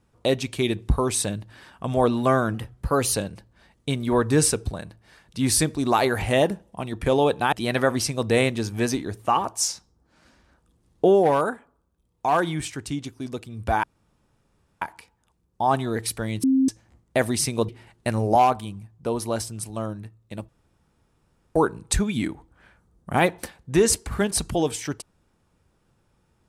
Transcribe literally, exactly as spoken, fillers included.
educated person, a more learned person in your discipline? Do you simply lie your head on your pillow at night at the end of every single day and just visit your thoughts? Or are you strategically looking back on your experiences every single day and logging those lessons learned and important to you, right? This principle of strategic